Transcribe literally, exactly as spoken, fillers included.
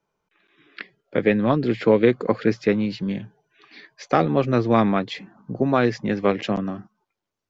"Pewien mądry człowiek o chrystianizmie: „Stal można złamać, guma jest niezwalczona”."